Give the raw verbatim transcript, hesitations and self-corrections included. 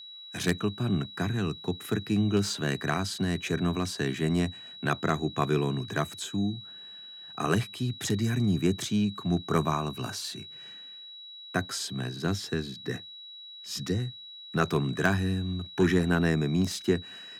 řekl pan Karel Kopfrkingl své krásné černovlasé ženě na prahu pavilonu dravců a lehký předjarní větřík mu provál vlasy. Tak jsme zase zde. Zde, na tom drahém, požehnaném místě,